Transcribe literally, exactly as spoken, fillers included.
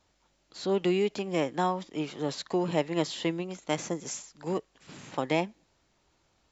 so do you think that now if the school having a swimming lesson is good for them